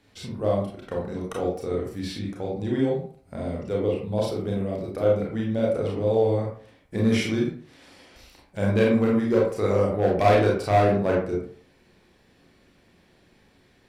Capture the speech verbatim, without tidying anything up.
some round with a company called uh, V C called Newion. Uh, that was must have been around the time that we met as well uh, initially. And then when we got, uh, well, by that time, like the